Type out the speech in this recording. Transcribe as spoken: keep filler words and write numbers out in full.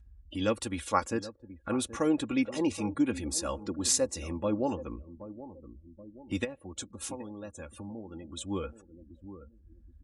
He loved to be flattered, and was prone to believe anything good of himself that was said to him by one of them. He therefore took the following letter for more than it was worth.